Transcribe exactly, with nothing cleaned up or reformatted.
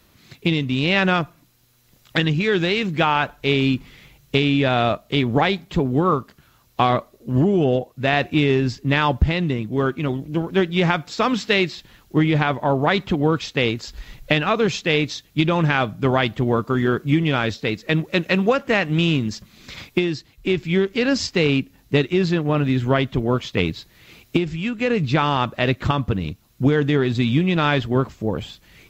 in Indiana. And here they've got a a uh, a right to work uh, rule that is now pending, where, you know, there, you have some states where you have our right to work states, and other states you don't have the right to work, or your unionized states. And, and and what that means is, if you're in a state that isn't one of these right to work states, if you get a job at a company where there is a unionized workforce,